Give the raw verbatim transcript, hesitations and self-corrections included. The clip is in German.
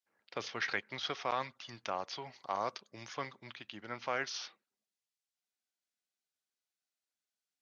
Das Vollstreckungsverfahren dient dazu, Art, Umfang und ggf.